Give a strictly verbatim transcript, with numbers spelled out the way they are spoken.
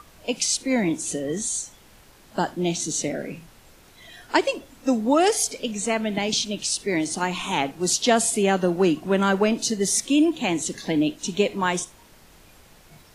experiences, but necessary. I think the worst examination experience I had was just the other week when I went to the skin cancer clinic to get my